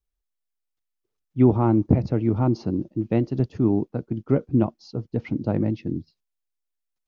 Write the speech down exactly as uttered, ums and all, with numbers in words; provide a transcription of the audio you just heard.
Johan Petter Johansson invented a tool that could grip nuts of different dimensions.